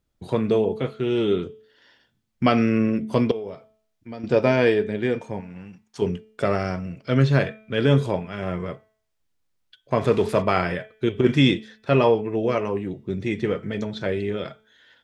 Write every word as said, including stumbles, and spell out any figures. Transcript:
คอนโดก็คือมันคอนโดอ่ะมันจะได้ในเรื่องของส่วนกลางเอ้ยไม่ใช่ในเรื่องของอ่าแบบความสะดวกสบายอ่ะคือพื้นที่ถ้าเรารู้ว่าเราอยู่พื้นที่ที่แบบไม่ต้องใช้เยอะอะ